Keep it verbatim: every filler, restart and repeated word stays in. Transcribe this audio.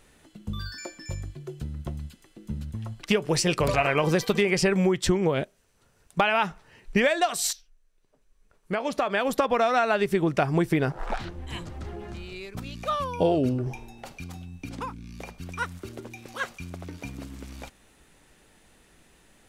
Tío, pues el contrarreloj de esto tiene que ser muy chungo, ¿eh? Vale, va. Nivel dos. Me ha gustado, me ha gustado por ahora la dificultad. Muy fina. Oh.